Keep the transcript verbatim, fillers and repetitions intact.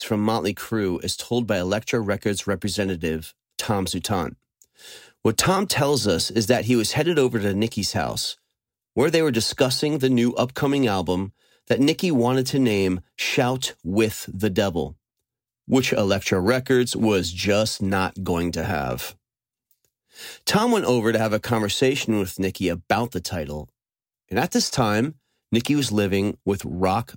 from Motley Crue as told by Elektra Records representative Tom Zutaut. What Tom tells us is that he was headed over to Nicky's house, where they were discussing the new upcoming album that Nicky wanted to name Shout with the Devil, which Elektra Records was just not going to have. Tom went over to have a conversation with Nicky about the title, and at this time, Nicky was living with rock